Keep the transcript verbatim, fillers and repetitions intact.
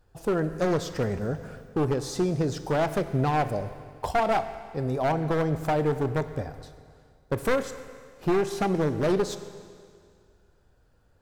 author and illustrator who has seen his graphic novel caught up in the ongoing fight over book bans. But first, here's some of the latest